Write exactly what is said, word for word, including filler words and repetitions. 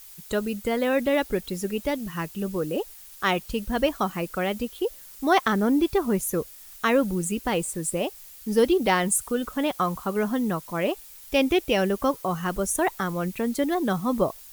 বিশ্ববিদ্যালয়ৰ দ্বাৰা প্ৰতিযোগিতাত ভাগ ল'বলৈ আৰ্থিকভাৱে সহায় কৰা দেখি মই আনন্দিত হৈছোঁ আৰু বুজি পাইছোঁ যে যদি ডাঞ্চ স্কুলখনে অংশগ্ৰহণ নকৰে তেন্তে তেওঁলোকক অহা বছৰ আমন্ত্ৰণ জনোৱা নহ'ব।